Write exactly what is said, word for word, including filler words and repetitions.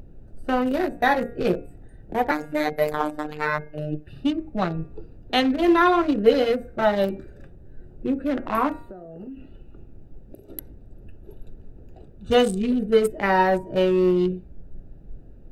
So yes, that is it. Like I said, they also have a pink one. And then not only this, like, you can also just use this as a